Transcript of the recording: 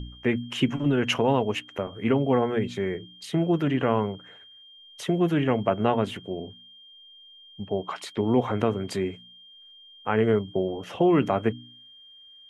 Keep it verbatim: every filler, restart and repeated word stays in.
내 기분을 전환하고 싶다. 이런 거라면 이제 친구들이랑, 친구들이랑 만나가지고 뭐 같이 놀러 간다든지 아니면 뭐 서울 나들